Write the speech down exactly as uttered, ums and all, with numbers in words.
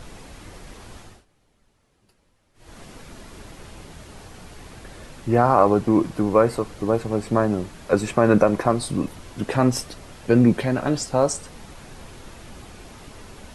Ja, aber du, du weißt doch, du weißt doch, was ich meine. Also ich meine, dann kannst du, du kannst, wenn du keine Angst hast,